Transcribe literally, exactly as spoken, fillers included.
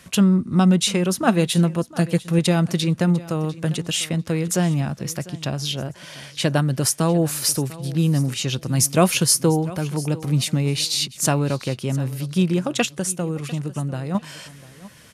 o czym mamy dzisiaj rozmawiać, no bo tak jak powiedziałam tydzień temu, to będzie też święto jedzenia. To jest taki czas, że siadamy do stołów, stół wigilijny, mówi się, że to najzdrowszy stół, tak w ogóle powinniśmy jeść cały rok, jak jemy w Wigilię, chociaż te stoły różnie wyglądają.